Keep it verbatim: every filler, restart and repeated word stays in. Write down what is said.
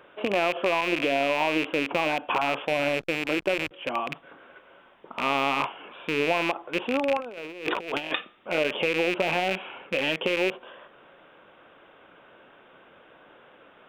you know, for on the go. Obviously, it's not that powerful or anything, but it does its job. Uh, see, one of my, this is one of the really cool amp, uh, cables I have, the amp cables.